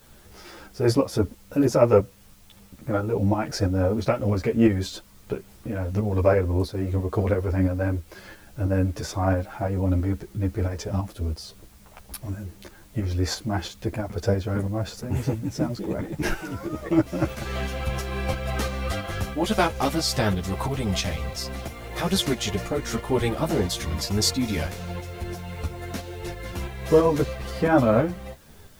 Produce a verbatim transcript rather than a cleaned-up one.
So there's lots of, and there's other, you know, little mics in there which don't always get used, but you know, they're all available, so you can record everything and then and then decide how you want to manipulate it afterwards. And then usually smash Decapitator over most things, and it sounds great. What about other standard recording chains? How does Richard approach recording other instruments in the studio? Well, the piano